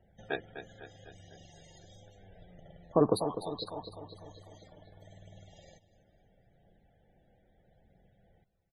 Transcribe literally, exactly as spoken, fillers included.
はるかさん。